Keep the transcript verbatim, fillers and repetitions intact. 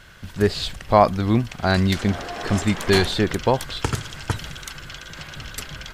this part of the room and you can complete the circuit box.